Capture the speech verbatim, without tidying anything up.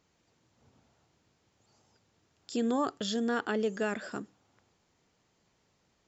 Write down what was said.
кино жена олигарха